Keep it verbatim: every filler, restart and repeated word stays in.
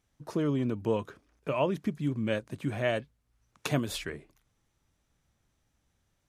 clearly in the book, all these people you've met that you had chemistry.